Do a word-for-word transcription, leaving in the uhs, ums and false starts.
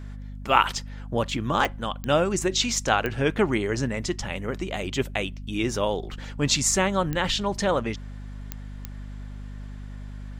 But what you might not know is that she started her career as an entertainer at the age of eight years old, when she sang on national television